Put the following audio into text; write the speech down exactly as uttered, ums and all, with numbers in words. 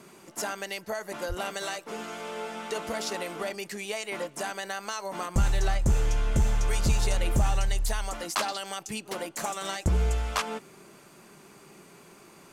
Timing ain't perfect, alignment like the pressure didn't break me, created a diamond. I'm out with my mind it like reach each, yeah, they fall on they time up, they stalling my people, they calling like